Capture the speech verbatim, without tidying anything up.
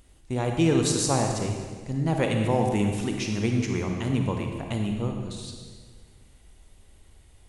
The ideal of society can never involve the infliction of injury on anybody for any purpose.